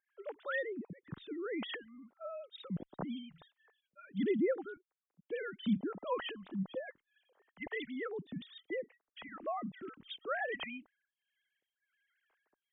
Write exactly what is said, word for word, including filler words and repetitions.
planning and the consideration of simple needs, uh, you may be able to better keep your emotions in check. You may be able to stick to your long-term strategy.